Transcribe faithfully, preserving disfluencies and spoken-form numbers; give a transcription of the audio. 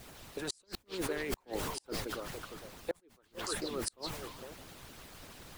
It is certainly very cold, said the guard. Everybody must feel it so.